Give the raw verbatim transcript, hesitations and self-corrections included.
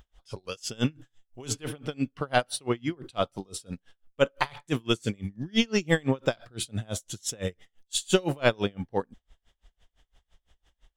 to listen was different than perhaps the way you were taught to listen. But active listening, really hearing what that person has to say, so vitally important.